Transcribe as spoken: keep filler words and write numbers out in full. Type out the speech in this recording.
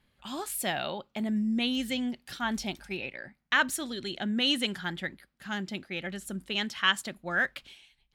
also an amazing content creator. Absolutely amazing content content creator. Does some fantastic work.